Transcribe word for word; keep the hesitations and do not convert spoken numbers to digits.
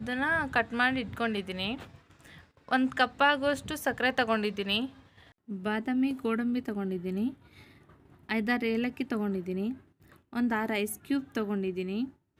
ಇದನ್ನು ಕಟ್ ಮಾಡಿ ಇಟ್ಕೊಂಡಿದ್ದೀನಿ. ಒಂದು ಕಪ್ ಆಗುವಷ್ಟು ಸಕ್ಕರೆ ತಗೊಂಡಿದ್ದೀನಿ. ಬಾದಾಮಿ ಗೋಡಂಬಿ ತೊಗೊಂಡಿದ್ದೀನಿ. ಐದಾರು ಏಲಕ್ಕಿ ತೊಗೊಂಡಿದ್ದೀನಿ. ಒಂದು ಆರು ಐಸ್ ಕ್ಯೂಬ್ ತೊಗೊಂಡಿದ್ದೀನಿ.